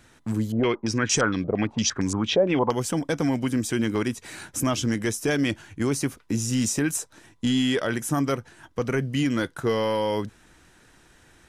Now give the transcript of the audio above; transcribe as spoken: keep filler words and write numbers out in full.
в ее изначальном драматическом звучании. Вот обо всем этом мы будем сегодня говорить с нашими гостями. Иосиф Зисельц и Александр Подробинок.